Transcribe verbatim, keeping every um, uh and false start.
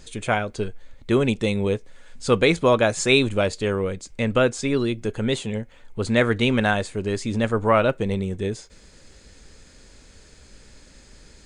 your child to do anything with. So baseball got saved by steroids. And Bud Selig, the commissioner, was never demonized for this. He's never brought up in any of this.